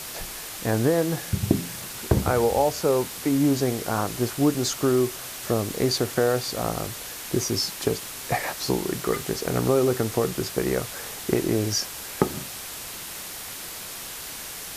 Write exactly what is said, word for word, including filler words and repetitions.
And then I will also be using uh, this wooden screw from Acer Ferris. Uh, this is just absolutely gorgeous, and I'm really looking forward to this video. It is